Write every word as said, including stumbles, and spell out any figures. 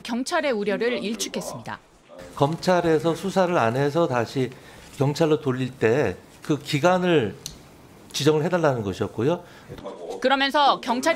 경찰의 우려를 일축했습니다. 검찰에서 수사를 안 해서 다시 경찰로 돌릴 때 그 기간을 지정을 해달라는 것이었고요. 그러면서 경찰이